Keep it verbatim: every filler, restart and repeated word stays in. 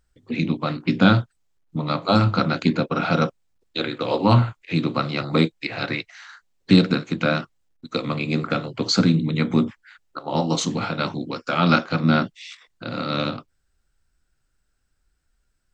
kehidupan kita. Mengapa? Karena kita berharap ridha Allah, kehidupan yang baik di hari akhir, dan kita juga menginginkan untuk sering menyebut nama Allah Subhanahu wa Ta'ala, karena uh,